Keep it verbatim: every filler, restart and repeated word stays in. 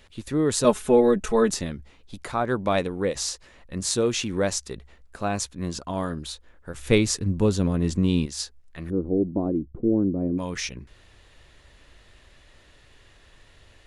She threw herself forward towards him. He caught her by the wrists, and so she rested, clasped in his arms, her face and bosom on his knees, and her whole body torn by emotion.